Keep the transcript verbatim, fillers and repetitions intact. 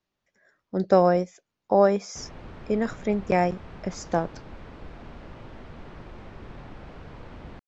Ond oedd, oes, un o'ch ffrindiau, ystod.